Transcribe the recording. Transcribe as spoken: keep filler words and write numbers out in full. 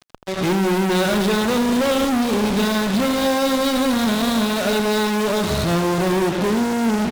إن أجل الله إذا جاء لا يؤخر لو كنتم